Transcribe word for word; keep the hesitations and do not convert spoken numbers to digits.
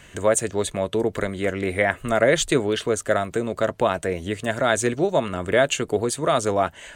двадцять восьмого туру Прем'єр-ліги. Нарешті вийшли з карантину Карпати. Їхня гра зі Львовом навряд чи когось вразила.